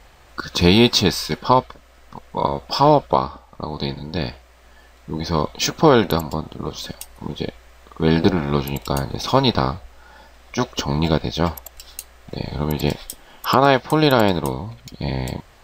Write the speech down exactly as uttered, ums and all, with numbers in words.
그 제이에이치에스 파워, 어, 파워바라고 되어 있는데, 여기서 슈퍼웰드 한번 눌러주세요. 그럼 이제 웰드를 눌러주니까 이제 선이 다 쭉 정리가 되죠. 네, 그럼 이제 하나의 폴리라인으로 예,